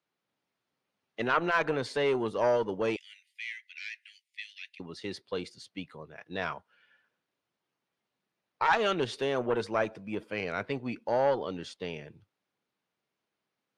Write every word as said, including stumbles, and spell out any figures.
And I'm not going to say it was all the way unfair, but I don't feel like it was his place to speak on that. Now, I understand what it's like to be a fan. I think we all understand